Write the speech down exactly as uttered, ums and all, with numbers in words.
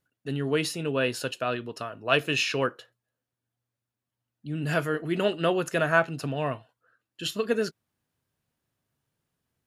then you're wasting away such valuable time. Life is short. You never, we don't know what's going to happen tomorrow. Just look at this.